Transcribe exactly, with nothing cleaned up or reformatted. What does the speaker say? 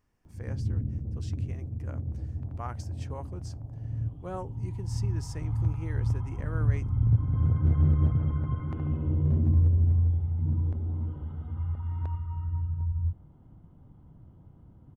faster until she can't uh, box the chocolates. Well, you can see the same thing here, is that the error rate